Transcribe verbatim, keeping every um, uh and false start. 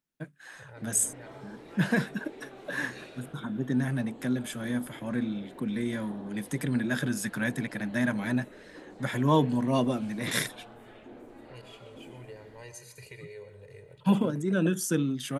بس يعني بس حبيت ان احنا نتكلم شوية في حوار الكلية ونفتكر من الاخر الذكريات اللي كانت دايرة معانا بحلوها وبمرها بقى من الاخر. ماشي ماشي قول يا عم، عايز تفتكر ايه ولا ايه ولا هو ايه؟ ادينا نفصل